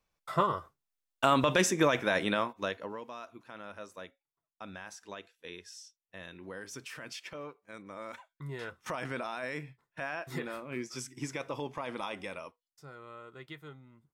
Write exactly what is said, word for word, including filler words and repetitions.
Huh. Um, but basically like that, you know, like a robot who kind of has like a mask-like face and wears a trench coat and the yeah. private eye hat, you know, he's just, he's got the whole private eye getup. So uh, they give him